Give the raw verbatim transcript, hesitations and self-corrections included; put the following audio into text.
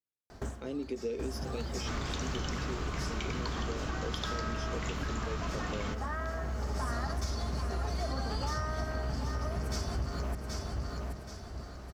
Einige der österreichischen Fliegergebiete sind immer wieder Austragungsstätte von Weltcuprennen.